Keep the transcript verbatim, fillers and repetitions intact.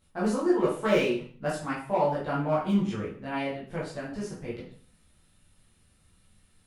I was a little afraid lest my fall had done more injury than I had at first anticipated.